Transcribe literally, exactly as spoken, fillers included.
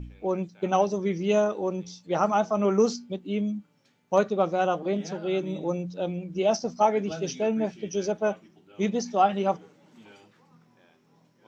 und genauso wie wir. Und wir haben einfach nur Lust, mit ihm heute über Werder Bremen zu reden. Und ähm, die erste Frage, die ich dir stellen möchte, Giuseppe, wie bist du eigentlich auf